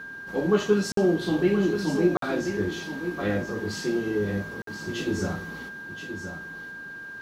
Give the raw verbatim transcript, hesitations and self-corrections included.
Algumas coisas são, são, bem, coisas são bem básicas é, para você é, utilizar. utilizar.